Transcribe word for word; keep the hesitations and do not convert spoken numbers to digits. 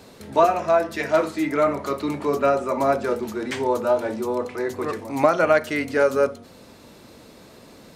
بهرحال چې هر څه ګرانو کتونکو دا زما جادوګري و دا غ یو ټریک و چې مال راکې اجازت